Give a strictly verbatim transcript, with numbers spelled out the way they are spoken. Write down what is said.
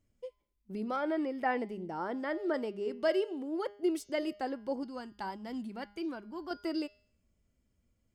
ವಿಮಾನ ನಿಲ್ದಾಣದಿಂದ ನನ್ ಮನೆಗೆ ಬರೀ ಮೂವತ್ತು ನಿಮಿಷದಲ್ಲಿ ತಲುಪ್ಬಹುದು ಅಂತ ನಂಗ್ ಇವತ್ತಿನವರ್ಗೂ ಗೊತ್ತಿರ್ಲಿಲ್ಲ.